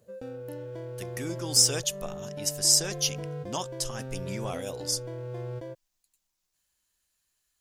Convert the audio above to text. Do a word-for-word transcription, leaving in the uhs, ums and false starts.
The Google search bar is for searching, not typing U R Ls.